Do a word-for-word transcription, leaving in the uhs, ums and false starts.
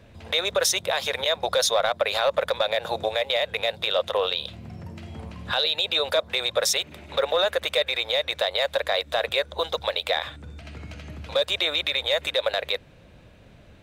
Dewi Persik akhirnya buka suara perihal perkembangan hubungannya dengan pilot Ruli. Hal ini diungkap Dewi Persik bermula ketika dirinya ditanya terkait target untuk menikah. Bagi Dewi, dirinya tidak menarget